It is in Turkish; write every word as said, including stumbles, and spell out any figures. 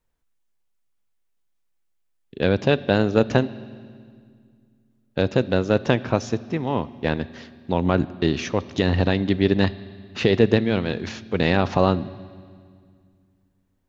Evet evet ben zaten evet evet ben zaten kastettiğim o. Yani normal e, short giyen herhangi birine şey de demiyorum ya, üf bu ne ya falan.